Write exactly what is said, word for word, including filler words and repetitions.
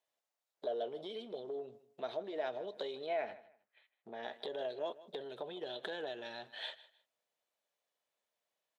là là nó dí lý mù luôn, mà không đi làm không có tiền nha, mà cho nên là có cho nên là có mấy đợt á là là